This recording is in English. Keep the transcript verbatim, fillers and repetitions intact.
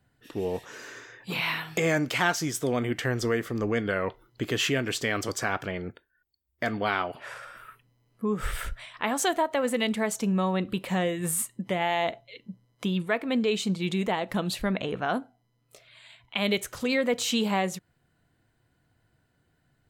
pool. Yeah. And Cassie's the one who turns away from the window because she understands what's happening. And wow. Oof. I also thought that was an interesting moment because that the recommendation to do that comes from Ava. And it's clear that she has